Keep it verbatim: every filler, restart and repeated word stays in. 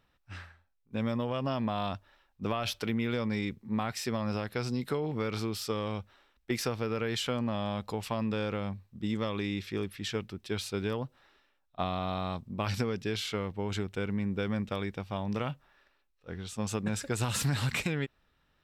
nemenovaná, má dva až tri milióny maximálne zákazníkov versus Pixel Federation a co-founder bývalý Philip Fisher tu tiež sedel a by the way tiež použil termín dementalita foundera, takže som sa dneska zasmial, keď mi